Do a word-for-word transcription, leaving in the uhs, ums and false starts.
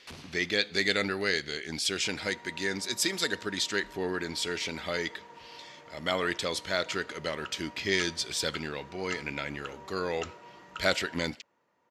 they get they get underway. The insertion hike begins. It seems like a pretty straightforward insertion hike. Uh, Mallory tells Patrick about her two kids, a seven-year-old boy and a nine-year-old girl. Patrick mentions